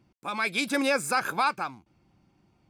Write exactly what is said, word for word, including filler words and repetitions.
Помогите мне с захватом!